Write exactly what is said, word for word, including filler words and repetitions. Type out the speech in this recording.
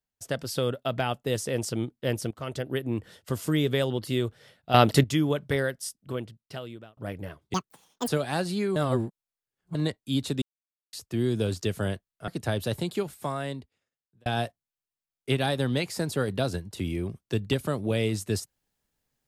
episode about this and some and some content written for free available to you um, to do what Barrett's going to tell you about right now. Yep. So as you uh, run each of these through those different archetypes, I think you'll find that it either makes sense or it doesn't to you, the different ways this